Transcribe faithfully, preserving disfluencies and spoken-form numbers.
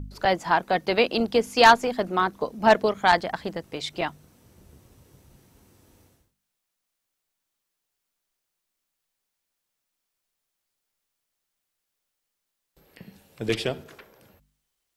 उसका इजहार करते हुए इनके सियासी खिदमात को भरपूर खराज अकीदत पेश किया। अध्यक्ष।